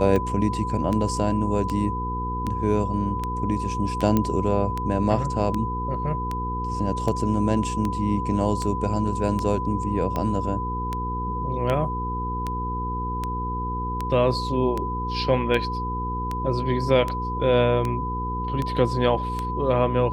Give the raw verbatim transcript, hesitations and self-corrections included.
bei Politikern anders sein, nur weil die einen höheren politischen Stand oder mehr Macht mhm. haben. Mhm. Das sind ja trotzdem nur Menschen, die genauso behandelt werden sollten wie auch andere. Ja, da hast du schon recht. Also wie gesagt, ähm, Politiker sind ja auch, haben ja auch